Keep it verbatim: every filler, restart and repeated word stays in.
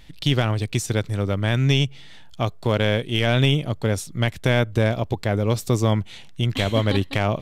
Kívánom, hogyha ki szeretnél oda menni, akkor élni, akkor ezt megtehet, de apukáddal osztozom, inkább Ameriká,